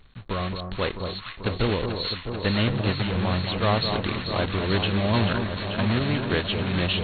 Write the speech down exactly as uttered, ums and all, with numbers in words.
bronze plates, the billows, the name given the monstrosity by the original owner, a newly rich mission.